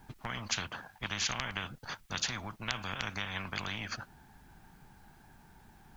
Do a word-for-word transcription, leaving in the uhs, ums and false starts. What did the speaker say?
Pointed, he decided that he would never again believe.